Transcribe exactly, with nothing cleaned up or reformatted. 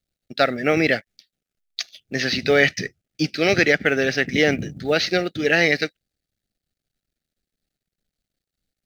contarme, no, mira, necesito este. Y tú no querías perder ese cliente. Tú así no lo tuvieras en este